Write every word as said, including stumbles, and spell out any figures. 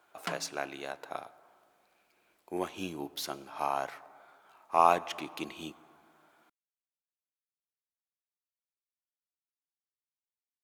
फैसला लिया था, वहीं उपसंहार आज के किन्हीं